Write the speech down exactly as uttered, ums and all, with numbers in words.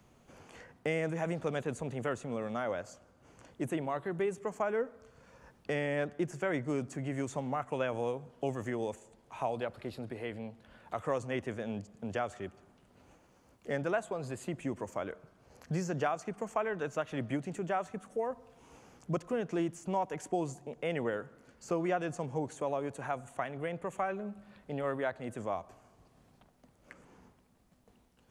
And we have implemented something very similar on iOS. It's a marker-based profiler, and it's very good to give you some macro-level overview of how the application is behaving across native and, and JavaScript. And the last one is the C P U profiler. This is a JavaScript profiler that's actually built into JavaScript core, but currently it's not exposed anywhere. So we added some hooks to allow you to have fine-grained profiling in your React Native app.